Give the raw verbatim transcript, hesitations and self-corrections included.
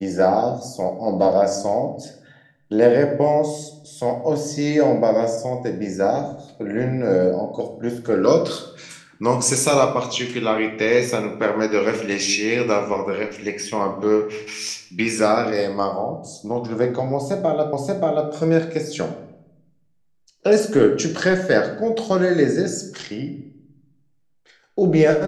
bizarres, sont embarrassantes. Les réponses sont aussi embarrassantes et bizarres, l'une euh, encore plus que l'autre. Donc, c'est ça la particularité. Ça nous permet de réfléchir, d'avoir des réflexions un peu bizarres et marrantes. Donc, je vais commencer par la, commencer par la première question. Est-ce que tu préfères contrôler les esprits ou bien